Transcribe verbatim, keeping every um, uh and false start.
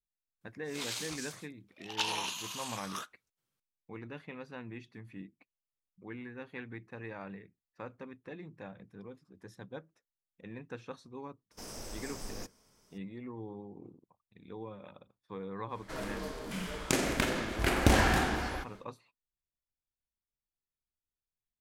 هتلاقي ايه؟ هتلاقي اللي داخل آه، بيتنمر عليك، واللي داخل مثلا بيشتم فيك، واللي داخل بيتريق عليك. فانت بالتالي انت انت دلوقتي تسببت ان انت الشخص دوت يجيله اكتئاب، يجيله اللي هو في رهب اجتماعي، يجيله اللي هو صحراء اصل.